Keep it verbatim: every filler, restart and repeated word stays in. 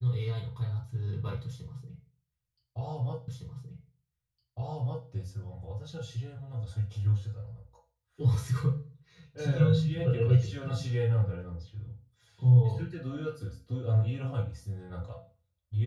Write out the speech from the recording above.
の エーアイ の開発バイトしてますね。ああ、ま、してますね。ああ、待って、それなんか私の知り合いもなんかそういう起業してたの、なんか。お、すごい。えー、知り合いっていうか、一応の知り合いなのであれなんですけど。それってどういうやつです？どういう、あの、言える範囲ですね、なんか。言